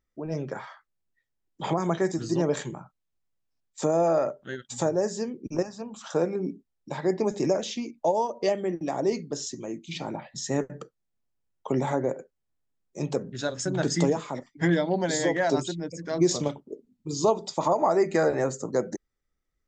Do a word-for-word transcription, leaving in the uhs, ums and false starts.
وننجح مهما كانت الدنيا بالظبط. رخمه. ف... ايوه فلازم لازم في خلال ال- الحاجات دي ما تقلقش. اه اعمل اللي عليك بس ما يجيش على حساب كل حاجه انت مش على حساب نفسيتي. بتضيعها على هي عموما هي جايه بالظبط على حساب نفسيتي اكتر. جسمك بالظبط. فحرام عليك يعني يا اسطى بجد.